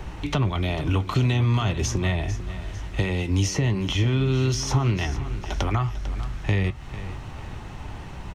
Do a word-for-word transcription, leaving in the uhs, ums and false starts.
行ったのがねろくねんまえですね、えー、にせんじゅうさんねんだったかな、えー